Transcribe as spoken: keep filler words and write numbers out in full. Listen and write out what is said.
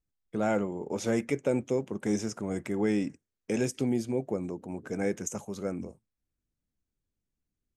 Claro, o sea, ¿y qué tanto? Porque dices como de que, güey, él es tú mismo cuando como que nadie te está juzgando.